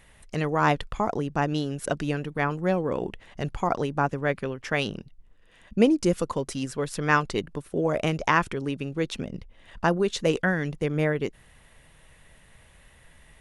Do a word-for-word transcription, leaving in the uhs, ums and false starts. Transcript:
and arrived partly by means of the Underground Railroad and partly by the regular train. Many difficulties were surmounted before and after leaving Richmond, by which they earned their merited